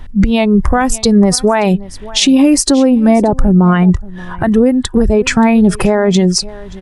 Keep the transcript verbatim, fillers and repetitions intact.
Being pressed in this way, she hastily made up her mind, and went with a train of carriages